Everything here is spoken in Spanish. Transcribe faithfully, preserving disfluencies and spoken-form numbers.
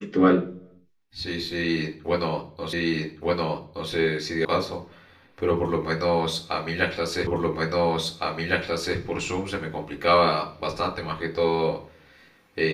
virtual. Sí, sí, bueno, no sé, bueno, no sé si de paso, pero por lo menos a mí las clases, por lo menos a mí las clases por Zoom se me complicaba bastante, más que todo